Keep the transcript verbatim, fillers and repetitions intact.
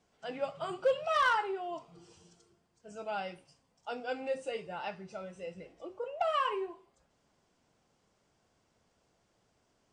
And your Uncle Mario has arrived. I'm, I'm gonna say that every time I say his name. Uncle Mario!